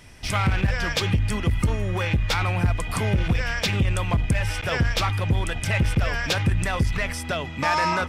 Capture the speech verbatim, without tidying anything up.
Trying not to really do the fool way. I don't have a cool way. Being on my best though. Block 'em on the text though. Nothing else next though. Not another